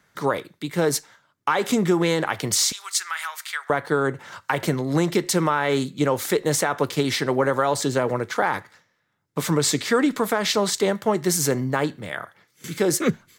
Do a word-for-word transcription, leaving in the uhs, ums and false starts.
great, because I can go in, I can see what's in my healthcare record, I can link it to my, you know, fitness application or whatever else is I want to track. But from a security professional standpoint, this is a nightmare, because